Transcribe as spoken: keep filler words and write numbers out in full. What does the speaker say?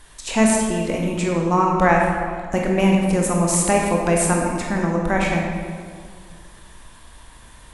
His chest heaved and he drew a long breath, like a man who feels almost stifled by some internal oppression.